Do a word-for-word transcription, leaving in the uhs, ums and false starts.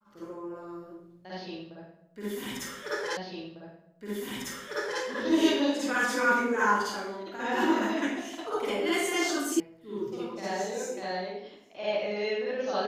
La cinque. Perfetto. La cinque. Perfetto. Ci faccio una figuraccia comunque. Ok, PlayStation sì. L'ultimo. Ok, ok. E, eh, non lo so,